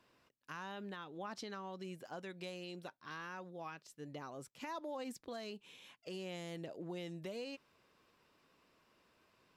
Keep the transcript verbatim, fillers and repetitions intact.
I'm not watching all these other games. I watch the Dallas Cowboys play. And when they